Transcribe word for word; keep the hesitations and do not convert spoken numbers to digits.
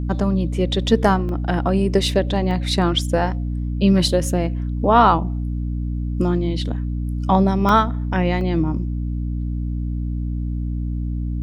Nietzsche, czy czytam o jej doświadczeniach w książce i myślę sobie, wow, no nieźle. Ona ma, a ja nie mam.